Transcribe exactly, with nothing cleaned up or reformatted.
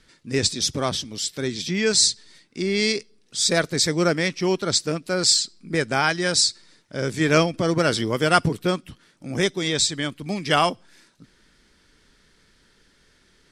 nestes próximos três dias e, certa e seguramente, outras tantas medalhas eh, virão para o Brasil. Haverá, portanto, um reconhecimento mundial